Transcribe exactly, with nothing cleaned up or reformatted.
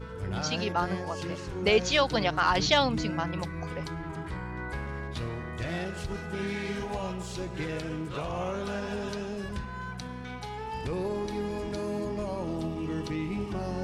음식이 많은 것 같아. 내 지역은 약간 아시아 음식 많이 먹고 그래.